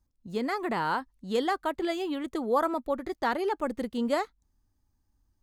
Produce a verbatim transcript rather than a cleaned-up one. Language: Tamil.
என்னாங்கடா எல்லா கட்டிலையும் இழுத்து ஓரமா போட்டுட்டு தரைல படுத்துருக்கீங்க?